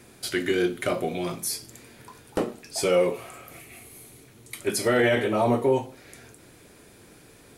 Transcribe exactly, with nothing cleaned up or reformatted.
just a good couple months. So it's very economical.